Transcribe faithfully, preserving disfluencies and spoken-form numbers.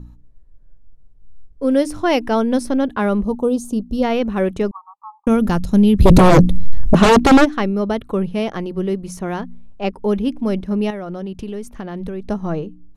ঊনৈছ শ একাৱন্ন চনত আৰম্ভ কৰি চি পি আইয়ে ভাৰতীয় গণতন্ত্ৰৰ গাঁথনিৰ ভিতৰত ভাৰতলৈ সাম্যবাদ কঢ়িয়াই আনিবলৈ বিচৰা এক অধিক মধ্যমীয়া ৰণনীতিলৈ স্থানান্তৰিত হয়।